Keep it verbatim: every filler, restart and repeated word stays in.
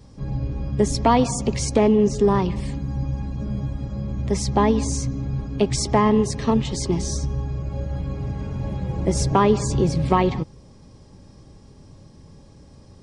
The spice extends life. The spice expands consciousness. The spice is vital.